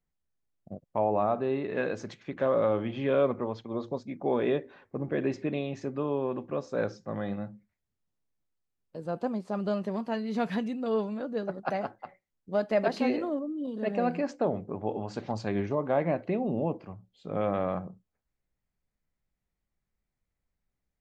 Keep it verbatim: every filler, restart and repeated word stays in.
ao lado, e aí é, você tinha que ficar ah, vigiando para você pelo menos conseguir correr, para não perder a experiência do, do processo também, né? Exatamente, tá me dando até vontade de jogar de novo. Meu Deus, vou até, vou até É baixar de que novo, é milho, aquela velho. questão, vo- você consegue jogar e ganhar. Tem um outro, ah,